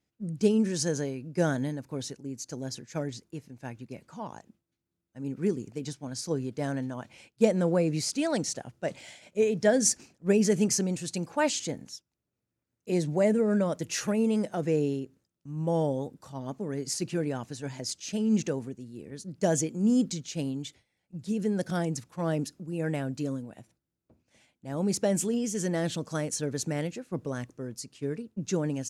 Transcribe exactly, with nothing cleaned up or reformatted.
dangerous as a gun, and of course it leads to lesser charges if in fact you get caught. I mean, really, they just want to slow you down and not get in the way of you stealing stuff. But it does raise, I think, some interesting questions, is whether or not the training of a mall cop or a security officer has changed over the years. Does it need to change given the kinds of crimes we are now dealing with? Naomi Spence-Lees is a National Client Service Manager for Blackbird Security, joining us